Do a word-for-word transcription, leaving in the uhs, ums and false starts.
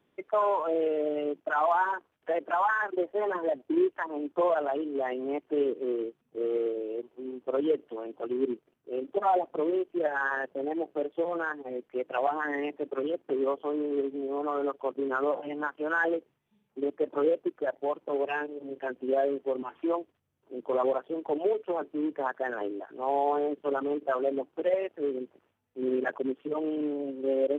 Esto eh, trabaja, se trabajan decenas de activistas en toda la isla en este eh, eh, proyecto, en Colibrí. En todas las provincias tenemos personas eh, que trabajan en este proyecto. Yo soy uno de los coordinadores nacionales de este proyecto y que aporto gran cantidad de información en colaboración con muchos activistas acá en la isla. No es solamente Hablemos Tres, ni la Comisión de Derechos